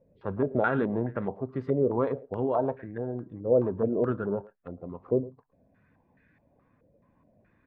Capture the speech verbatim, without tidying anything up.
شديت معاه لان انت المفروض في سينيور واقف وهو قال لك ان ان هو اللي اداني الاوردر ده، فانت المفروض